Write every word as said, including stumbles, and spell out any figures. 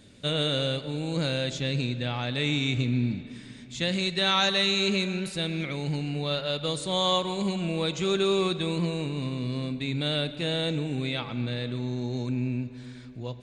جاءوها شهد عليهم شهد عليهم سمعهم وأبصارهم وجلودهم بما كانوا يعملون.